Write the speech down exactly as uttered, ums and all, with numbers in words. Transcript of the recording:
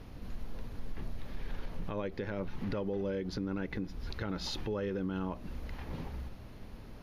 I like to have double legs, and then I can kind of splay them out.